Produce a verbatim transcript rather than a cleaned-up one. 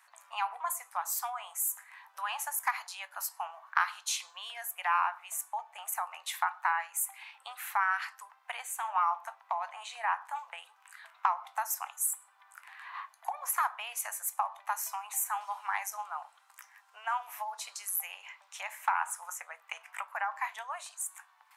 Em algumas situações, doenças cardíacas como arritmias graves, potencialmente fatais, infarto, pressão alta podem gerar também palpitações. Como saber se essas palpitações são normais ou não? Não vou te dizer que é fácil, você vai ter que procurar o cardiologista.